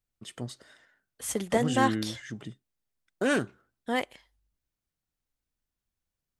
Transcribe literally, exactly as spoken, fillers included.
tu penses? C'est le Moi, je- Danemark. j'oublie. Hein? Ouais.